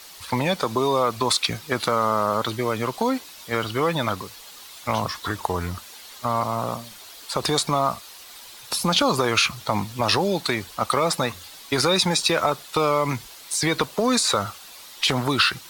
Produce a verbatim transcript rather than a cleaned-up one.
У меня это было доски. Это разбивание рукой и разбивание ногой. Вот. Прикольно. Соответственно, сначала сдаешь там на желтый, на красный. И в зависимости от цвета пояса, чем выше,